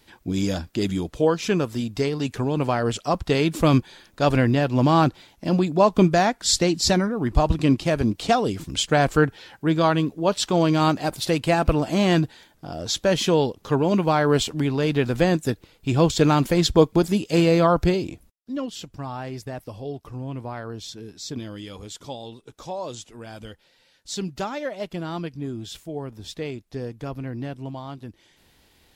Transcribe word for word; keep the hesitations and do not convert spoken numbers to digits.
We uh, gave you a portion of the daily coronavirus update from Governor Ned Lamont, and we welcome back State Senator Republican Kevin Kelly from Stratford regarding what's going on at the state capitol and a special coronavirus-related event that he hosted on Facebook with the A A R P. No surprise that the whole coronavirus uh, scenario has called, caused, rather, some dire economic news for the state. Uh, Governor Ned Lamont and